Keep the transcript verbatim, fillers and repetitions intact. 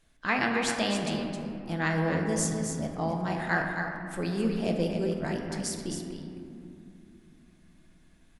I understand you, and I will listen with all my heart, for you have a good right to speak.